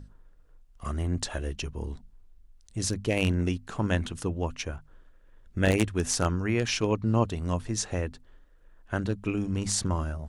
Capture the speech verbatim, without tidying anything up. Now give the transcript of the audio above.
unintelligible, is again the comment of the watcher, made with some reassured nodding of his head and a gloomy smile.